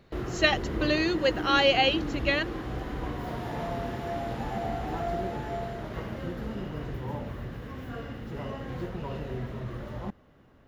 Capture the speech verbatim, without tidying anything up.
Set blue with I eight again.